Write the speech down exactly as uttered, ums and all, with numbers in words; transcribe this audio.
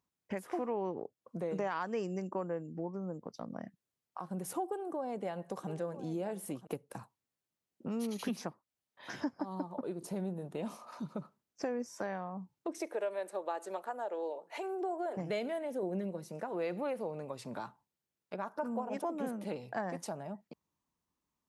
백 퍼센트 네. 내 안에 있는 거는 모르는 거잖아요. 아, 근데 속은 거에 대한 또 감정은 이해할 수 있겠다. 음, 그쵸. 아, 이거 재밌는데요? 재밌어요. 혹시 그러면 저 마지막 하나로 행복은 네. 내면에서 오는 것인가? 외부에서 오는 것인가? 아까 음, 거랑 좀 비슷해. 네. 그렇지 않아요?